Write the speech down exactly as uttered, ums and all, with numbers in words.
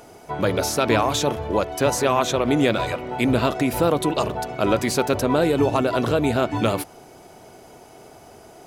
بين السابع عشر والتاسع عشر من يناير. إنها قيثارة الأرض التي ستتمايل على أنغامها نهف